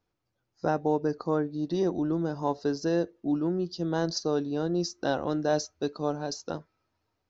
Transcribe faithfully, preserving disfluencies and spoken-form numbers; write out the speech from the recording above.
و با بکارگیری علوم حافظه، علومی که من سالیانی است در آن دست به کار هستم